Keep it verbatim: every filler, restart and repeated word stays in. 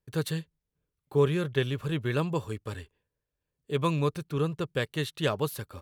ଯଥାଯାଏ courier delivery ବିଳମ୍ବ ହୋଇପାରେ, ଏବଂ ମୋତେ ତୁରନ୍ତ ପ୍ୟାକେଜ୍‌ଟି ଆବଶ୍ୟକ।